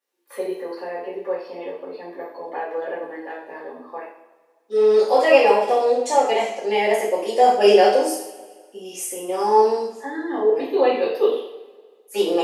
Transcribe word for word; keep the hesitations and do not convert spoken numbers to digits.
series te gusta ver? ¿Qué tipo de géneros, por ejemplo? Como para poder recomendarte algo mejor. Mm, otra que me gustó mucho, que la terminé de ver hace poquito, es White Lotus. Y si no... Ah, ¿viste White Lotus? Sí, me